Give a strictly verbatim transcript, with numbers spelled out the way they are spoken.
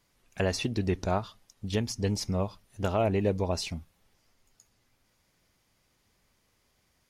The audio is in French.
À la suite de départ, James Densmore aidera à l'élaboration.